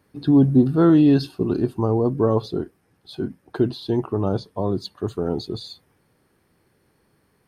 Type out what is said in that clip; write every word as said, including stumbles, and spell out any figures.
It would be very useful if my web browser could synchronize all its preferences.